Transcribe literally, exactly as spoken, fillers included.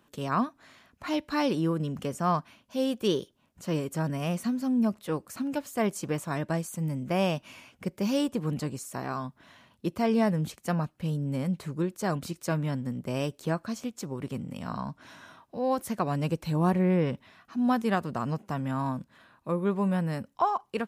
볼게요. 팔팔이오님께서 헤이디, 저 예전에 삼성역 쪽 삼겹살 집에서 알바했었는데 그때 헤이디 본 적 있어요. 이탈리안 음식점 앞에 있는 두 글자 음식점이었는데 기억하실지 모르겠네요. 어, 제가 만약에 대화를 한마디라도 나눴다면 얼굴 보면은 어? 이렇게